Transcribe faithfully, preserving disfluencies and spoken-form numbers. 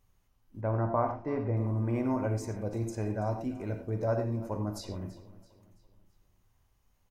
Da una parte vengono meno la riservatezza dei dati e la proprietà dell'informazione.